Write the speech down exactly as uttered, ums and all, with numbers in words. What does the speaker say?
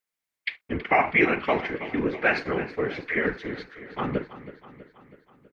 In popular culture, he was best known for his appearances on the on the on the on the